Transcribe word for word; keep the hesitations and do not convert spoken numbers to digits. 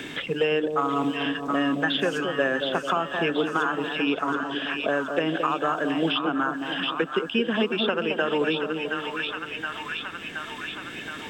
خلال نشر الثقافي والمعرفي بين أعضاء المجتمع. بالتأكيد هذه شغلة ضرورية.